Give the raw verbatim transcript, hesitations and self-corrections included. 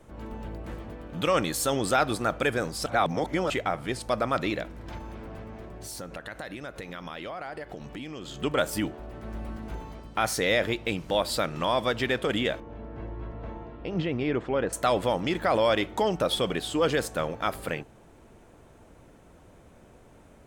Drones são usados na prevenção da morte à vespa da madeira. Santa Catarina tem a maior área com pinos do Brasil. A C R empossa nova diretoria. Engenheiro florestal Valmir Calori conta sobre sua gestão à frente.